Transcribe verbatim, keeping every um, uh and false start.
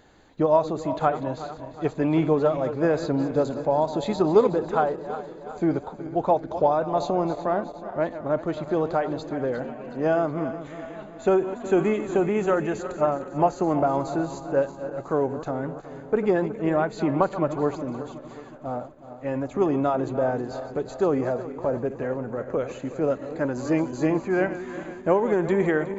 You'll also see tightness if the knee goes out like this and doesn't fall. So she's a little bit tight through the, we'll call it the quad muscle in the front, right? When I push, you feel the tightness through there. Yeah. Mm-hmm. So, so, the, so these are just uh, muscle imbalances that occur over time. But again, you know, I've seen much, much worse than this. Uh, and it's really not as bad as, but still you have quite a bit there whenever I push. You feel that kind of zing, zing through there. Now what we're going to do here